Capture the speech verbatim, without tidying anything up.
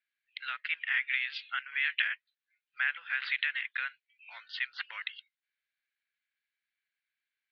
Larkin agrees, unaware that Mallow has hidden a gun on Sim's body.